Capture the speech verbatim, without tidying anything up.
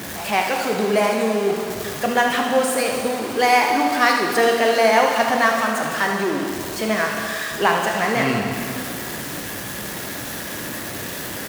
แขกก็คือดูแลอยู่กำลังทำโปรเซสดูแลลูกค้าอยู่เจอกันแล้วพัฒนาความสัมพันธ์อยู่ใช่ไหมคะหลังจากนั้นเนี่ย